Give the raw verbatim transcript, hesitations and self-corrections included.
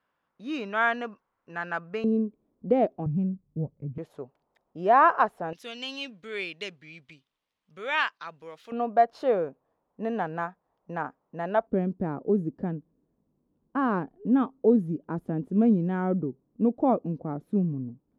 yii noara ne nana banyin dɛ ɔhen wɔ edwa so. Yaa Asantewaa n'enyi beree dɛ biribi bere a aborɔfo no bɛkyeer ne nana na Nana Prempeh a odzi kan a na odzi Asantema nyinaa do no kɔɔ nkoasom mu no.